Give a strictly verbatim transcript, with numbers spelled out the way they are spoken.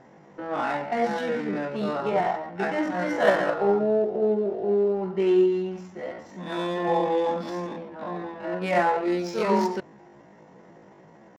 No, I can't S G fifty, remember. yeah, I because these can't are the remember. old, old, old days uh, Singapore, Mm, you know. mm, Uh, yeah, we used so